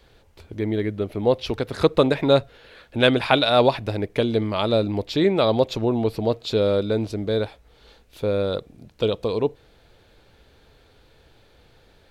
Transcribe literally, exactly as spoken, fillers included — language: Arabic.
جميله جدا في الماتش. وكانت الخطه ان احنا هنعمل حلقه واحده هنتكلم على الماتشين، على ماتش بورنموث وماتش لينز امبارح في دوري ابطال اوروبا.